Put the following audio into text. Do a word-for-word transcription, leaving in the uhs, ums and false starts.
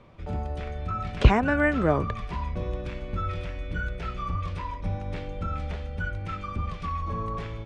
Cameron Road.